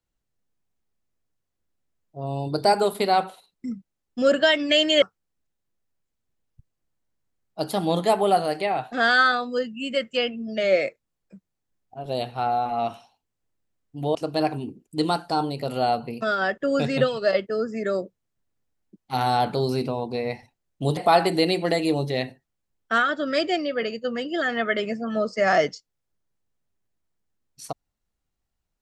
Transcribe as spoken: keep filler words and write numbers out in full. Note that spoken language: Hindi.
अ, बता दो फिर आप। मुर्गा अंडे ही नहीं। अच्छा, मुर्गा बोला था क्या? हाँ, मुर्गी देती है अंडे। अरे हाँ। वो मतलब मेरा दिमाग काम नहीं कर रहा अभी। हाँ, टू जीरो हो गए, टू जीरो। हाँ, टू जीरो हो गए। मुझे पार्टी देनी पड़ेगी मुझे। हाँ, तुम्हें ही देनी पड़ेगी, तुम्हें ही खिलाने पड़ेंगे समोसे आज।